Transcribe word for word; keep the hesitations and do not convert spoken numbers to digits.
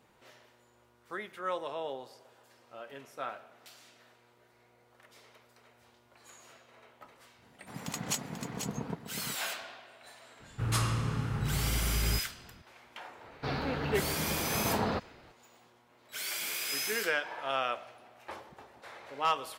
pre-drill the holes uh, inside. We do that uh, a lot of the